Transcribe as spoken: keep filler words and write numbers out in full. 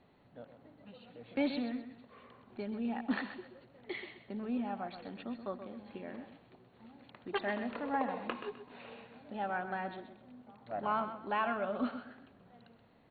Fisher. Then we have then we have our central focus here. We turn this around. We have our lag lateral